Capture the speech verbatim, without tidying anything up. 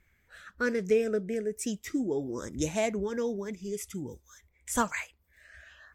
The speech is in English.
Unavailability two oh one. You had one oh one, here's two oh one. It's all right.